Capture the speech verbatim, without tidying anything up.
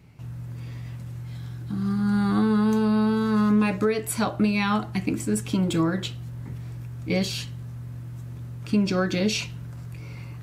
Um, my Brits help me out. I think this is King George-ish. King George-ish.